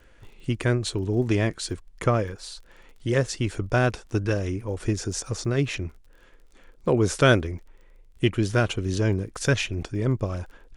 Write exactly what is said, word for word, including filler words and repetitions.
He cancelled all the acts of Caius, yet he forbade the day of his assassination. Notwithstanding, it was that of his own accession to the empire,